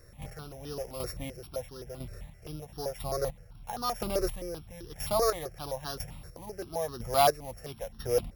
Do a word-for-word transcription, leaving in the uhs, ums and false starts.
turn the wheel at low speeds, especially than in the Force Honda. I'm also noticing that the accelerator pedal has a little bit more of a gradual take-up to it.